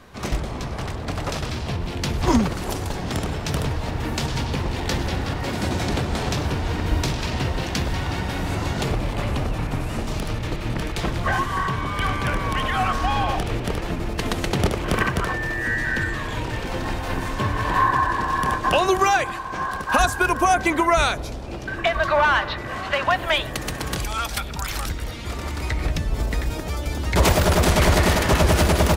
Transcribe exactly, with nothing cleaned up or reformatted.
On the right! Hospital parking garage! In the garage. Stay with me.